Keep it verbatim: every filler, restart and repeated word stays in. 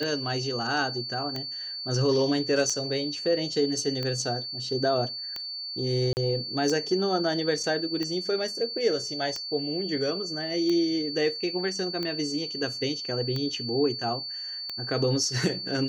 mais de lado e tal, né? Mas rolou uma interação bem diferente aí nesse aniversário, achei da hora. E, mas aqui no, no aniversário do gurizinho foi mais tranquilo, assim, mais comum, digamos, né? E daí eu fiquei conversando com a minha vizinha aqui da frente, que ela é bem gente boa e tal. Acabamos